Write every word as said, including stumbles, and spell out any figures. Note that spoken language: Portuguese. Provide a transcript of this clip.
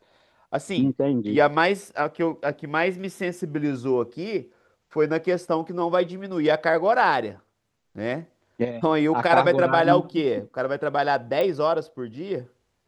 Assim, e Entendi. a mais a que, eu- a que mais me sensibilizou aqui foi na questão que não vai diminuir a carga horária, né? É, Então aí o a cara vai carga horária trabalhar o não. quê? O cara vai trabalhar dez horas por dia?